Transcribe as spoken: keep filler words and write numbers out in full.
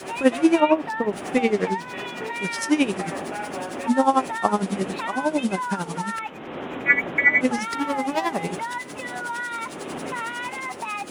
but he also feared to see, not on his own account, his dear wife